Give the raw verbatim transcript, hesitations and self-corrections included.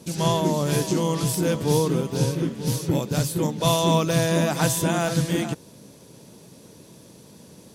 ماه جون سپرده با دست دنبال حسن میگه